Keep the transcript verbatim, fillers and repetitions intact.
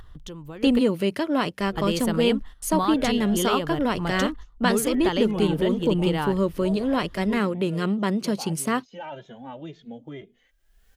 Tìm hiểu về các loại cá có trong game. Sau khi đã nắm rõ các loại cá, bạn sẽ biết được tình huống của mình phù hợp với những loại cá nào để ngắm bắn cho chính xác.